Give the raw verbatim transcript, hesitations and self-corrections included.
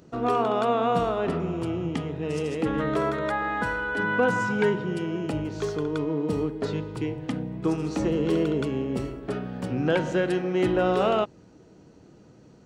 बस यही सोच के तुमसे नजर मिला।